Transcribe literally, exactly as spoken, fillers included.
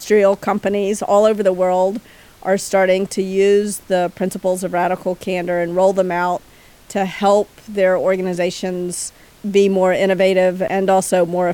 industrial companies all over the world are starting to use the principles of radical candor and roll them out to help their organizations be more innovative and also more